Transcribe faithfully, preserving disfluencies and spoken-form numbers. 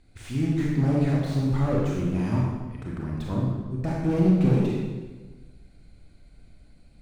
If you could make up some poetry now, Edward went on, would that be any good?